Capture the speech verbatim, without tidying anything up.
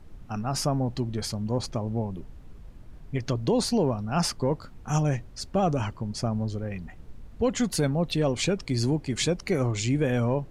a na samotu, kde som dostal vodu. Je to doslova naskok, ale s padákom samozrejme. Počuť sem odtiaľ všetky zvuky všetkého živého